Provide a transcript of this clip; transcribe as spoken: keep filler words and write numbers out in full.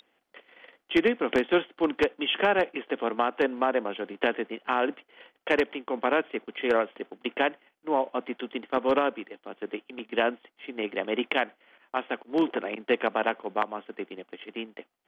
Cei doi profesori spun că mișcarea este formată în mare majoritate din albi, care prin comparație cu ceilalți republicani nu au atitudini favorabile față de imigranți și negri americani, asta cu mult înainte ca Barack Obama să devină președinte.